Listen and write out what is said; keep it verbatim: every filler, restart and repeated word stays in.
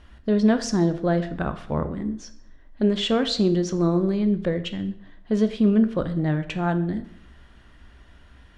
There was no sign of life about Four Winds, and the shore seemed as lonely and virgin as if human foot had never trodden it.